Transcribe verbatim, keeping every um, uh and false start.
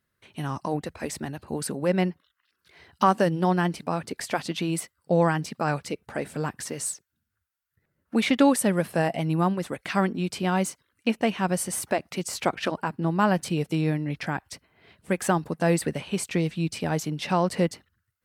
in our older postmenopausal women, other non-antibiotic strategies, or antibiotic prophylaxis. We should also refer anyone with recurrent U T Is if they have a suspected structural abnormality of the urinary tract, for example those with a history of U T Is in childhood,